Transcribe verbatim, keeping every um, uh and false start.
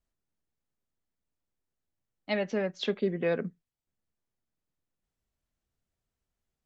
Evet, evet, çok iyi biliyorum.